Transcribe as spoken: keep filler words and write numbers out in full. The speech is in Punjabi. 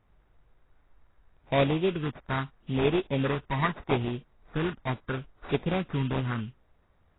ਹਾਲੀਵੁੱਡ ਵਿੱਚ ਤਾਂ ਮੇਰੀ ਉਮਰੇ ਪਹੁੰਚ ਕੇ ਹੀ ਫਿਲਮ ਐਕਟਰ ਸਿਖਰਾਂ ਛੂੰਹਦੇ ਹਨ।